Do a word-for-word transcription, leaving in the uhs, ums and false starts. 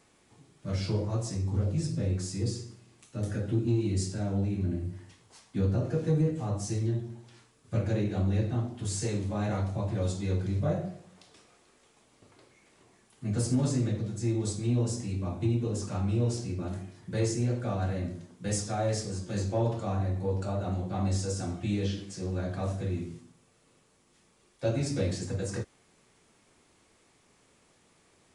par šo atziņu, kura izbeigsies, tad, kad tu ieies tēvu līmenī. Jo tad, kad tev ir atziņa par garīgām lietām, tu sevi vairāk pakļaus Dieva gribai. Un tas nozīmē, ka tu dzīvos mīlestībā, bībeliskā mīlestībā, bez iekārēm, bez kaisles, bez baudkārēm, kaut kādām, no kā mēs esam bieži cilvēku atkarīgi. Tad izbeigsies, tāpēc, ka